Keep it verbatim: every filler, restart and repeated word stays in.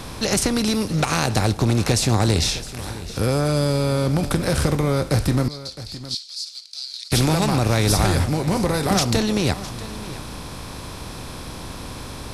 الاسامي اللي بعاد على الكوميونيكاسيون علاش؟ آه ممكن اخر اهتمام المهم الراي العام، مهم الراي العام مش تلميع.